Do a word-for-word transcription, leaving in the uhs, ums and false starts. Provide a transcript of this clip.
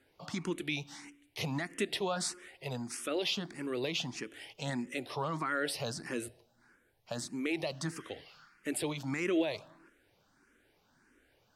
people to be connected to us and in fellowship and relationship. And, and coronavirus has, has, has made that difficult. And so we've made a way.